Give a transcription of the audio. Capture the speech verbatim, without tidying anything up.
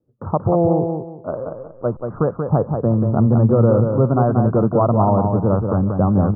couple uh, like trip type things. I'm going to go to, Liv and I are going to go to Guatemala to visit our friends down there.